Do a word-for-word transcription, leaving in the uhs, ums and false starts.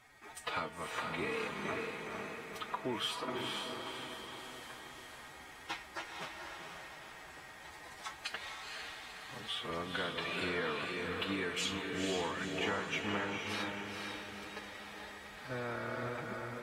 Havoc Game. Cool stuff. Also I got here Gears of War Judgment. Uh,